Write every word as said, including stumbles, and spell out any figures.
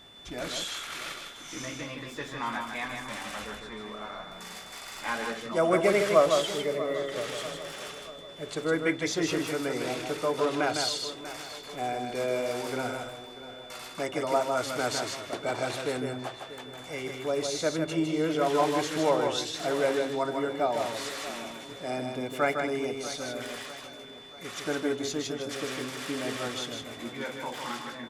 Yes. Do you make any decision on Afghanistan, whether to uh, add additional? Yeah, we're getting close. We're getting very close. It's a very big decision for me. I took over a mess, and uh, we're going to make it a lot less messy. That has been a place, seventeen years, our longest wars, I read in one of your columns. And uh, frankly, it's uh, it's going to be a decision that's going to be made very soon.